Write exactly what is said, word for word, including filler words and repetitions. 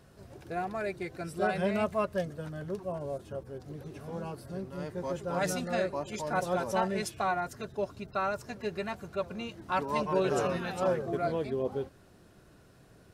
Դրա համար եկեք կնդլայնենք։ Հենապատ ենք դնելու պարոն վարչապետ, մի քիչ խորացնենք, ինքը կդառնա։ Այսինքն ճիշտ հասկացա, այս տարածքը, կողքի տարածքը կգնա կգտնի արդեն գոյություն ունեցող։